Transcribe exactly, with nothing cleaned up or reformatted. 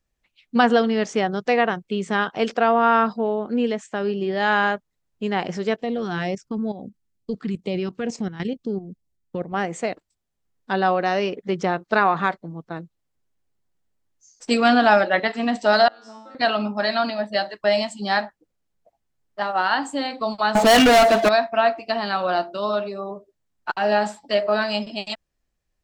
Más la universidad no te garantiza el trabajo, ni la estabilidad, ni nada. Eso ya te lo da, es como tu criterio personal y tu forma de ser a la hora de, de ya trabajar como tal. Sí, bueno, la verdad que tienes toda la razón, porque a lo mejor en la universidad te pueden enseñar la base, cómo hacerlo, ya que tú hagas prácticas en laboratorio, hagas, te pongan ejemplos